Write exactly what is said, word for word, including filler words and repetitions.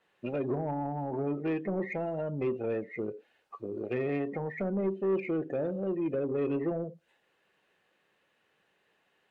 Dragon, regrette ton sa maîtresse, regrette ton sa maîtresse, car il avait raison.